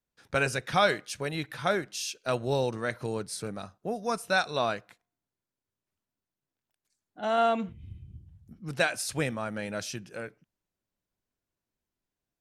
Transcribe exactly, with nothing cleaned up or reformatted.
But as a coach, when you coach a world record swimmer, well, what's that like? Um, With that swim, I mean, I should... Uh...